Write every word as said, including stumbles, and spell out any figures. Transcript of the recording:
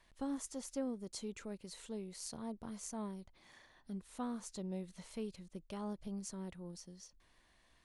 Faster still the two troikas flew side by side, and faster moved the feet of the galloping side horses.